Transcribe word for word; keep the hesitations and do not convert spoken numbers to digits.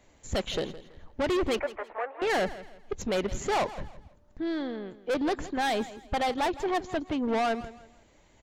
section. What do you think of this one here? It's made of silk. Hmm, it looks nice, but I'd like to have something warm